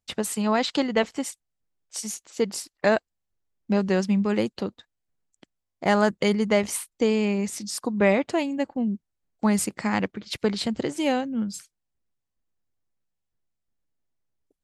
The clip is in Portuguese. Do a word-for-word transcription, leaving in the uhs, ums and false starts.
Tipo assim, eu acho que ele deve ter se, se- se des- ah, meu Deus, me embolei todo. Ela, ele deve ter se descoberto ainda com, com esse cara, porque, tipo, ele tinha treze anos.